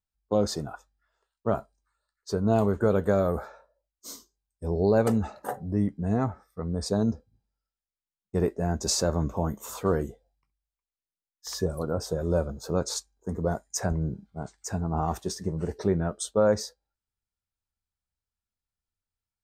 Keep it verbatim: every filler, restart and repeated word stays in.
Close enough. Right, so now we've got to go eleven deep now from this end. Get it down to seven point three. So what did I say, eleven? So let's think about ten, about ten and a half, just to give a bit of clean up space.